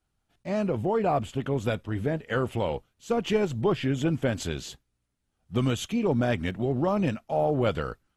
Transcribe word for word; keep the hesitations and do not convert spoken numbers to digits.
And avoid obstacles that prevent airflow, such as bushes and fences. The mosquito magnet will run in all weather,